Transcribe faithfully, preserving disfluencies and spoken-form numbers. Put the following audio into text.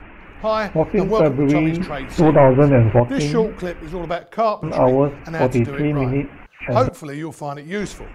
Hi, and welcome to Tommy's Trade Series. This short clip is all about carpentry and how to do it right. Hopefully you'll find it useful.